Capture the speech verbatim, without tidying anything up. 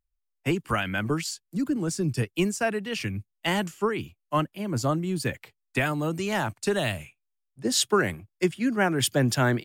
Hey, Prime members, you can listen to Inside Edition ad-free on Amazon Music. Download the app today. This spring, if you'd rather spend time